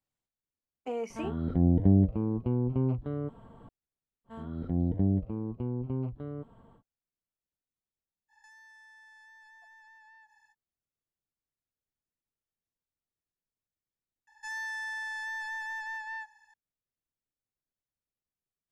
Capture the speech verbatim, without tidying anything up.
Eh, sí,